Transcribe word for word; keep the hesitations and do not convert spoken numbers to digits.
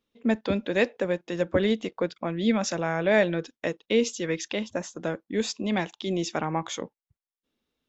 Mitmed tuntud ettevõtjad ja poliitikud on viimasel ajal öelnud, et Eesti võiks kehtestada just nimelt kinnisvaramaksu.